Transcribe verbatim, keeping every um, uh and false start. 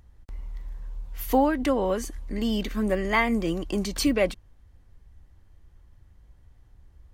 Four doors lead from the landing into two bedrooms.